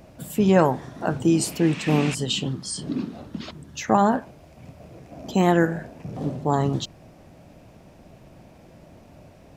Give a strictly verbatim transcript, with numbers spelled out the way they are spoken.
feel of these three transitions: trot, canter, and flying.